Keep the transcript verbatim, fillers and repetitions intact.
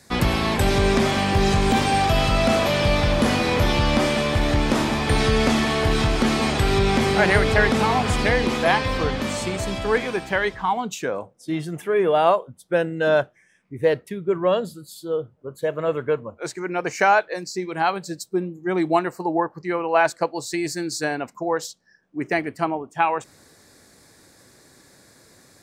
All right, here with Terry Collins. Terry's back for season three of the Terry Collins Show. Season three, well, it's been, uh, we've had two good runs. Let's uh, let's have another good one. Let's give it another shot and see what happens. It's been really wonderful to work with you over the last couple of seasons. And, of course, we thank the Tunnel to Towers.